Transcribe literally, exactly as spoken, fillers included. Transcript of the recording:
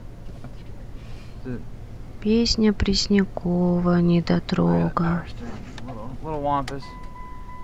Песня Преснякова «Недотрога».